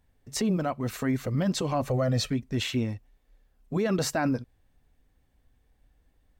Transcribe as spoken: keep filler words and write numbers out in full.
Teaming up with Free for Mental Health Awareness Week this year, we understand that